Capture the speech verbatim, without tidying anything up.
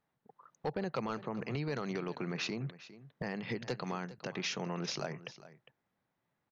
Open a command prompt anywhere on your local machine and hit the command that is shown on the slide.